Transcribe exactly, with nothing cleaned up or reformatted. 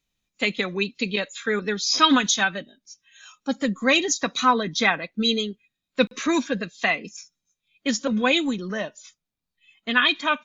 take you a week to get through. There's so much evidence. But the greatest apologetic, meaning the proof of the faith, is the way we live. And I talk